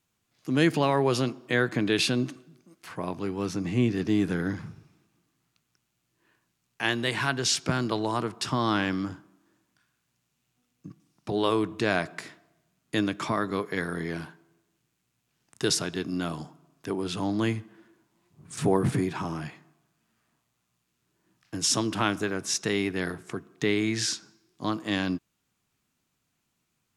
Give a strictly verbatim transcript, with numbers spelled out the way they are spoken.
The Mayflower wasn't air-conditioned, probably wasn't heated either. And they had to spend a lot of time below deck in the cargo area. This I didn't know. That was only four feet high. And sometimes they'd have to stay there for days on end.